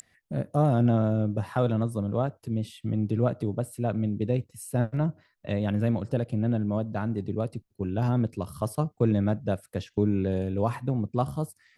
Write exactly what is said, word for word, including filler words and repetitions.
اه انا بحاول انظم الوقت، مش من دلوقتي وبس، لا من بداية السنة. آه، يعني زي ما قلت لك ان انا المواد عندي دلوقتي كلها متلخصة، كل مادة في كشكول آه، لوحده متلخص.